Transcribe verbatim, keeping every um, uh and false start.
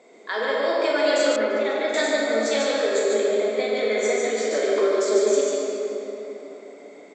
Agregó que varios comerciantes han denunciado que el superintendente del centro histórico los solicita